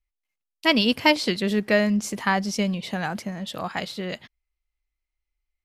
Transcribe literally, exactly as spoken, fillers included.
那你一开始就是跟其他这些女生聊天的时候，还是